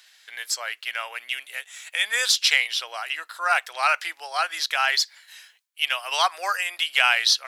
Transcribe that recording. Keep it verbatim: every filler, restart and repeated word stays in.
And it's like, you know, and you and it has changed a lot. You're correct. A lot of people, a lot of these guys, you know, a lot more indie guys